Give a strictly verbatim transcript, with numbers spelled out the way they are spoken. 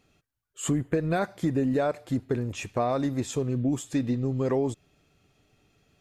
Sui pennacchi degli archi principali vi sono i busti di numerosi